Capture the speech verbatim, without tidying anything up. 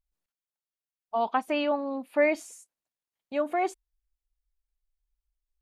Oh, kasi yung first yung first